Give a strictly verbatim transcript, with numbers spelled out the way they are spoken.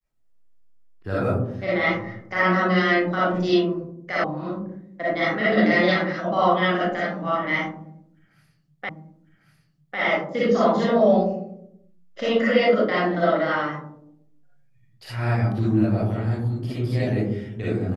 แล้วแบบเห็นไหมการทำงานความจริงแบบเนี้ยไม่เหมือนกันอย่างของปองานประจำของปองเห็นไหมแปดสิบสองชั่วโมงเคร่งเครียดกดดันตลอดเวลาใช่ครับดูแล้วแบบค่อนข้างเครียดๆเลยเดี๋ยวอย่าง